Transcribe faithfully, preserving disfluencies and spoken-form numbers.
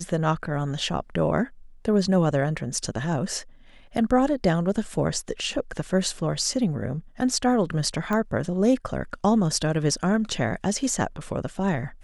the knocker on the shop door, there was no other entrance to the house, and brought it down with a force that shook the first-floor sitting-room and startled Mister Harper, the lay clerk, almost out of his armchair as he sat before the fire.